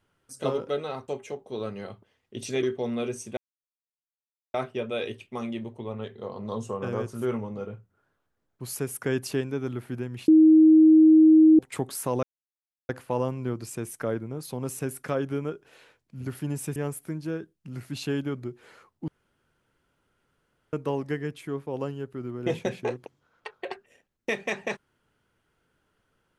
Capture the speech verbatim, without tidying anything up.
Kabuklarını Ahtap çok kullanıyor. İçine onları silah ya da ekipman gibi kullanıyor. Ondan sonra da Evet. hatırlıyorum onları. Bu ses kayıt şeyinde de Luffy demiş çok salak falan diyordu ses kaydını. Sonra ses kaydını Luffy'nin sesi yansıtınca Luffy şey diyordu. Dalga geçiyor falan yapıyordu böyle şaşırıp.